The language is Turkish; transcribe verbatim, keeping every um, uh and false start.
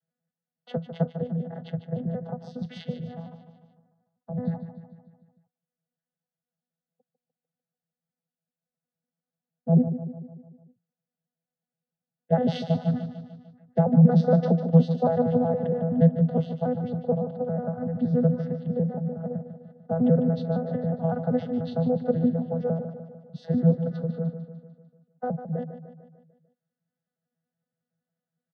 Çok çok çok böyle çok böyle tatsız bir şey ya. Ama ya işte ya bu mesela çok pozitif ayrıntılar veriyor. Net bir pozitif ayrıntılar ortada. Hani bizde de bu şekilde yani. Hani ben diyorum mesela e, arkadaşım insan notlarıyla hoca seviyordu çocuğu.